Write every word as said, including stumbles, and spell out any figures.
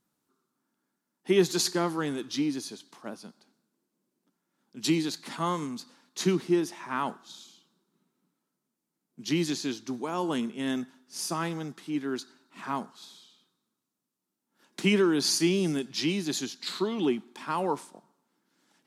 He is discovering that Jesus is present. Jesus comes to his house. Jesus is dwelling in Simon Peter's house. Peter is seeing that Jesus is truly powerful.